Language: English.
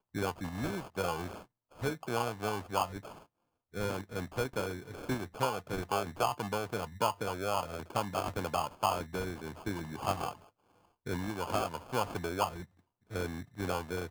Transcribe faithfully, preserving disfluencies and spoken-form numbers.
you have to use those, take the eye of those guys, uh, and take a, a sheet of toilet paper and drop them both in a bucket of water and come back in about five days and see what you have. And you will have a flush of the light, and, you know, the